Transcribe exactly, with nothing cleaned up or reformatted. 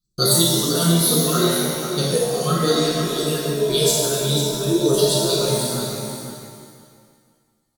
ਅਸੀਂ ਉਹਨਾਂ ਨੂੰ ਸਮਝ ਅਤੇ ਆਉਣ ਵਾਲੀਆਂ ਪੀੜ੍ਹੀਆਂ ਨੂੰ ਪੇਸ਼ ਕਰਨ ਲਈ ਪੂਰੀ ਕੋਸ਼ਿਸ਼ ਕਰ ਰਹੇ ਹਾਂ।